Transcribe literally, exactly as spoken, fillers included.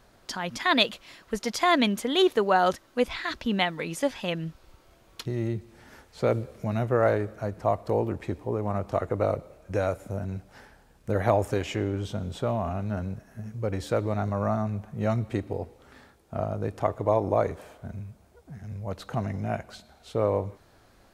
Titanic was determined to leave the world with happy memories of him. He said whenever I, I talk to older people, they want to talk about death and their health issues and so on. And, but he said when I'm around young people, uh, they talk about life and, and what's coming next. So